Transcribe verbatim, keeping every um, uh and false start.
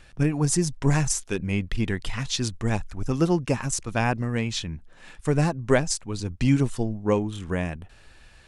but it was his breast that made Peter catch his breath with a little gasp of admiration, for that breast was a beautiful rose red.